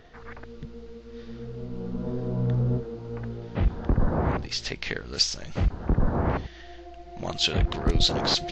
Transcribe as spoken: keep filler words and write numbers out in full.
At least take care of this thing. Monster that grows and explodes.